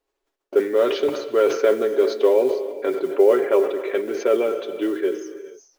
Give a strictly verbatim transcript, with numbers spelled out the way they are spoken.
The merchants were assembling their stalls, and the boy helped the candy seller to do his.